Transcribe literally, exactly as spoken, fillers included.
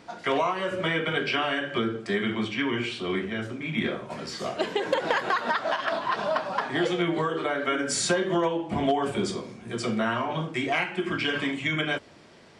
Goliath may have been a giant, but David was Jewish, so he has the media on his side. Here's a new word that I invented, segropomorphism. It's a noun, the act of projecting human